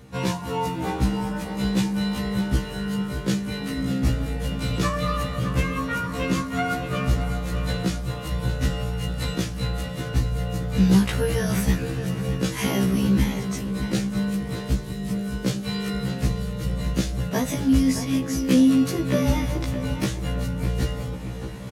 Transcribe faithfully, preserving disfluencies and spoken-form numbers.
Not very often have we met, but the music's been to bed.